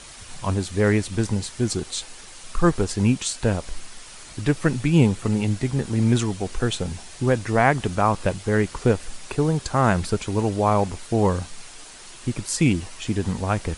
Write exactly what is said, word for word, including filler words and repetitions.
on his various business visits, purpose in each step, a different being from the indignantly miserable person who had dragged about that very cliff, killing time such a little while before. He could see she didn't like it.